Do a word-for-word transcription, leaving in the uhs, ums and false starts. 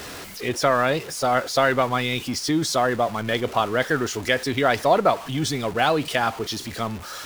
It's all right. Sorry, sorry about my Yankees too. Sorry about my Megapod record, which we'll get to here. I thought about using a rally cap, which has become